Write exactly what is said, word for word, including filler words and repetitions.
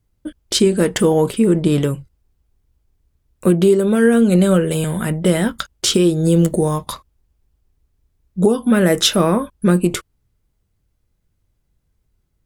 tye ka tuko ki odilo. Odilo ma rangine olingo adek tye i nyim gwok. Gwok ma laco ma kitweyo